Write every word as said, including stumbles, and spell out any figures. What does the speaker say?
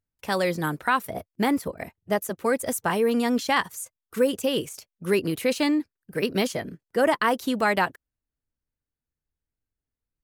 Keller's nonprofit, Mentor, that supports aspiring young chefs. Great taste, great nutrition, great mission. Go to I Q bar dot com.